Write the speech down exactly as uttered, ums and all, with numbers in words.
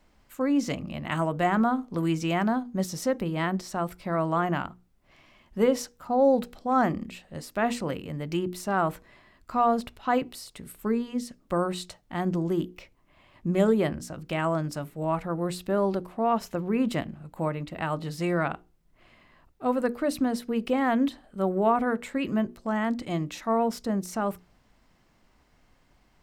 freezing in Alabama, Louisiana, Mississippi, and South Carolina. This cold plunge, especially in the Deep South, caused pipes to freeze, burst, and leak. Millions of gallons of water were spilled across the region, according to Al Jazeera. Over the Christmas weekend, the water treatment plant in Charleston, South